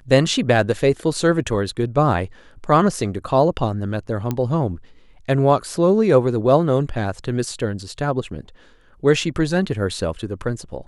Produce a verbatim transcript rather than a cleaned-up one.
Then she bade the faithful servitors good-bye, promising to call upon them at their humble home, and walked slowly over the well-known path to Miss Stern's establishment, where she presented herself to the principal.